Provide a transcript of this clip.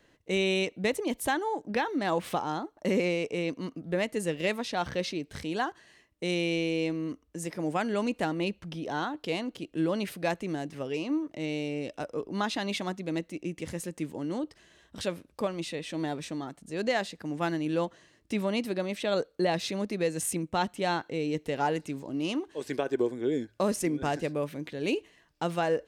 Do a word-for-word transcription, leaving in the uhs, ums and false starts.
בעצם יצאנו גם מההופעה, באמת איזה רבע שעה אחרי שהיא התחילה, זה כמובן לא מטעמי פגיעה, כן? כי לא נפגעתי מהדברים. מה שאני שמעתי באמת התייחס לטבעונות. עכשיו, כל מי ששומע ושומעת את זה יודע שכמובן אני לא טבעונית, וגם אי אפשר להאשים אותי באיזו סימפתיה יתרה לטבעונים. או סימפתיה באופן כללי. או סימפתיה באופן כללי. אבל